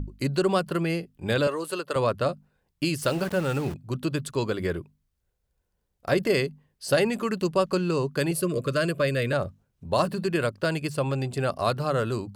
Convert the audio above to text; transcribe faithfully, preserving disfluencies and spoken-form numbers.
ఇద్దరు మాత్రమే నెల రోజుల తర్వాత ఈ సంఘటనను గుర్తు తెచ్చుకోగలిగారు, అయితే సైనికుడి తుపాకుల్లో కనీసం ఒకదాని పైనైనా బాధితుడి రక్తానికి సంబంధించిన ఆధారాలు.